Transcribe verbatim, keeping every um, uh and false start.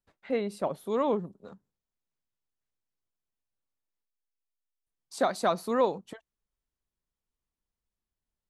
配小酥肉什么的。小小酥肉就